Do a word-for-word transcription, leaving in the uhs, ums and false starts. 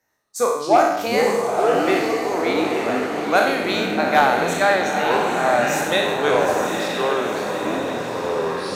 So what can read? Let me read a guy. This guy is named uh, Smith Wigglesworth.